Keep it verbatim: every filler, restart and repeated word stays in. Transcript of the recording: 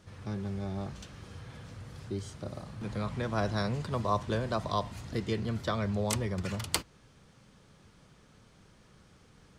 năng vista được ngọc nếu vài tháng nó bọp lớn đập ọp thì tiền nhâm trong ngày mua để cầm cái đó